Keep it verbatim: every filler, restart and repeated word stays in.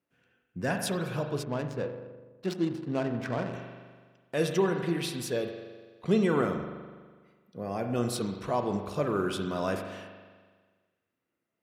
That sort of helpless mindset just leads to not even trying it. As Jordan Peterson said, clean your room. Well, I've known some problem clutterers in my life.